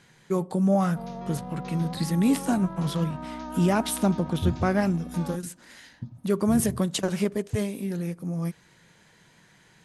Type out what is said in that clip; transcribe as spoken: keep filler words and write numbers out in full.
¿Yo cómo hago? Pues porque nutricionista no no soy y apps tampoco estoy pagando. Entonces yo comencé con ChatGPT y yo le dije como,